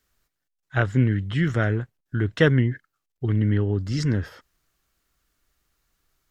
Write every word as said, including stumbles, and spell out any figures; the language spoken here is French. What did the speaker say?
Avenue Duval Le Camus au numéro dix-neuf